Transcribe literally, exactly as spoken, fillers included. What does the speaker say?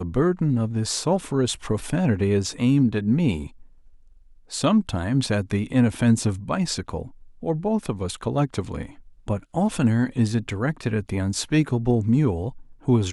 The burden of this sulphurous profanity is aimed at me, sometimes at the inoffensive bicycle, or both of us collectively, but oftener is it directed at the unspeakable mule who is